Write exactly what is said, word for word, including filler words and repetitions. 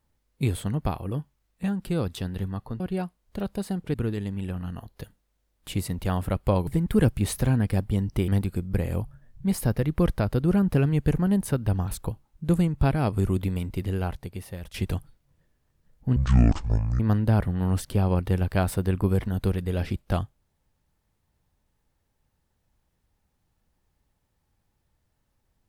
Io sono Paolo e anche oggi andremo a contare tratta sempre delle Mille e una notte. Ci sentiamo fra poco. L'avventura più strana che abbia in te, medico ebreo, mi è stata riportata durante la mia permanenza a Damasco, dove imparavo i rudimenti dell'arte che esercito. Un giorno mi mandarono uno schiavo della casa del governatore della città.